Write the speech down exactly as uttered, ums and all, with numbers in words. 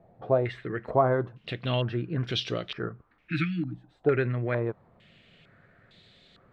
place, the required technology infrastructure has always stood in the way of